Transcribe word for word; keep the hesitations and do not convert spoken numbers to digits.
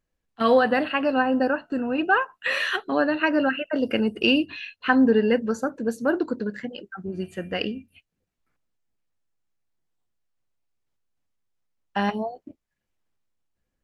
هو ده الحاجة الوحيدة، رحت نويبع. هو ده الحاجة الوحيدة اللي كانت ايه. الحمد لله اتبسطت، بس برضو كنت بتخانق مع جوزي، تصدقي. آه.